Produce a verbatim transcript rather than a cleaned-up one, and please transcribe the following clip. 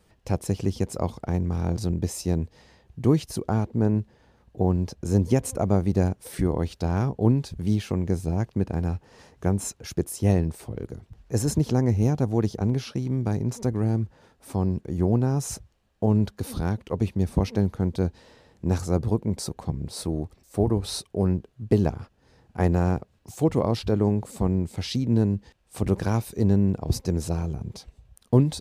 tatsächlich jetzt auch einmal so ein bisschen durchzuatmen und sind jetzt aber wieder für euch da und, wie schon gesagt, mit einer ganz speziellen Folge. Es ist nicht lange her, da wurde ich angeschrieben bei Instagram von Jonas und gefragt, ob ich mir vorstellen könnte, nach Saarbrücken zu kommen, zu Fotos und Billa, einer Fotoausstellung von verschiedenen FotografInnen aus dem Saarland. Und